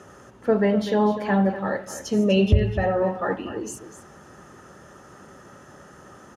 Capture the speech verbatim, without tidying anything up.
provincial counterparts to major federal parties.